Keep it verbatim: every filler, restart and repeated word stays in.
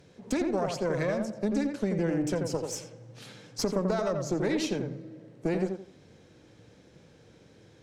did wash their hands and did clean their utensils. So from that observation, they